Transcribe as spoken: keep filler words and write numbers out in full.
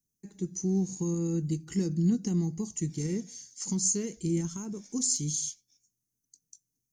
pour euh, des clubs notamment portugais, français et arabes aussi.